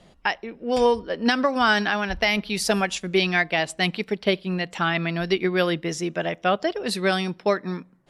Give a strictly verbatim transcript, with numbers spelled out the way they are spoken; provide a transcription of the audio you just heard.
I, well, number one, I want to thank you so much for being our guest. Thank you for taking the time. I know that you're really busy, but I felt that it was really important